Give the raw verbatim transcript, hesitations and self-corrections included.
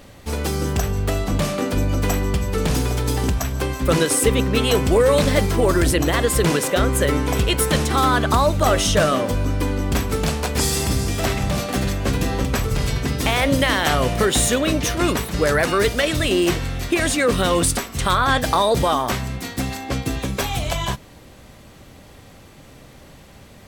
From the Civic Media World headquarters in Madison, Wisconsin, it's the Todd Alba Show. And now, pursuing truth wherever it may lead, here's your host, Todd Alba.